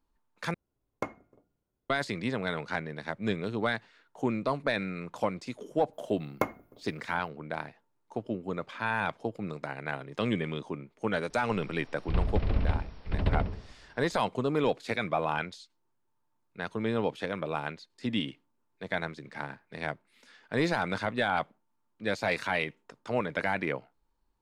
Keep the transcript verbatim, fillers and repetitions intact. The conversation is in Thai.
ว่าสิ่งที่สำคัญสำคัญเนี่ยนะครับหนึ่งก็คือว่าคุณต้องเป็นคนที่ควบคุมสินค้าของคุณได้ควบคุมคุณภาพควบคุมต่างๆนานาเหล่านี้ต้องอยู่ในมือคุณคุณอาจจะจ้างคนอื่นผลิตแต่คุณต้องควบคุมได้นะครับอันที่สองคุณต้องมีระบบเช็คแอนด์บาลานซ์นะคุณมีระบบเช็คแอนด์บาลานซ์ที่ดีในการทำสินค้านะครับอันที่สามนะครับอย่าอย่าใส่ไข่ทั้งหมดในตะกร้าเดียว